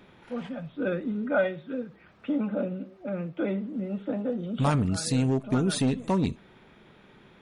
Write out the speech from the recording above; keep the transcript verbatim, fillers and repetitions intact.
拉明士活表示，當然